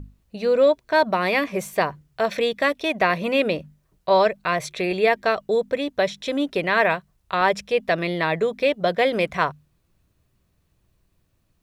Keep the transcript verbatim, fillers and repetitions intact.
Europe का बायाँ हिस्सा, अफ़्रीका के दाहिने में, और आस्ट्रेलिया का ऊपरी पश्चिमी किनारा, आज के तमिलनाडु के बगल में था.